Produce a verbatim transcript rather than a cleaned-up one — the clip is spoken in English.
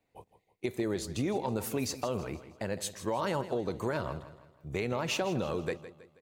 If there is dew on the fleece only, and it's dry on all the ground, then I shall know that